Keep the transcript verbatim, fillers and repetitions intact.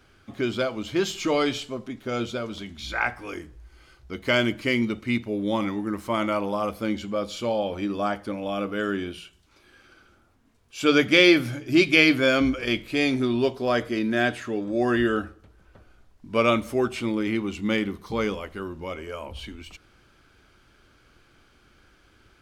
because that was his choice, but because that was exactly the kind of king the people wanted. We're going to find out a lot of things about Saul. He lacked in a lot of areas. So they gave, he gave them a king who looked like a natural warrior, but unfortunately he was made of clay like everybody else. He was.